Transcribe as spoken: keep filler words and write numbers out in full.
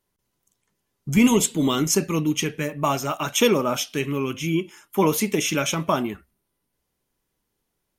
Vinul spumant se produce pe baza acelorași tehnologii folosite și la șampanie.